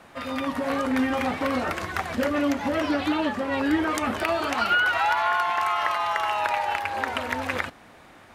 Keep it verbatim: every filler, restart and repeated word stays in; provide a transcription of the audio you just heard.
Con mucho amor, Divina Pastora. Démosle un fuerte aplauso a la Divina Pastora.